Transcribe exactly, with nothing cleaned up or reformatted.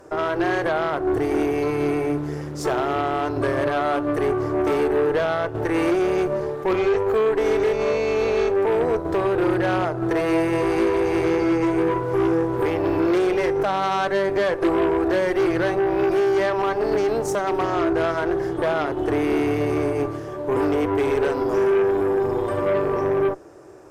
രാത്രി ശാന്തരാത്രി തിരുരാത്രി പുൽക്കുടിലിൽ പൂത്തൊരു രാത്രി വിണ്ണിലെ താരകദൂതരിറങ്ങിയ മണ്ണിൻ സമാധാന രാത്രി ഉണ്ണി പിറന്നു.